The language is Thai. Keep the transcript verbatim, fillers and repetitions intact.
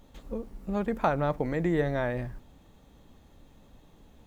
แล้วที่ผ่านมาผมไม่ดียังไง